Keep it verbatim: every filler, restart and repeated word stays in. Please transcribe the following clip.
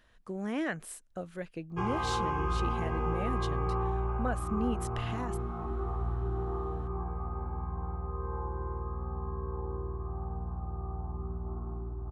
glance of recognition she had imagined must needs pass.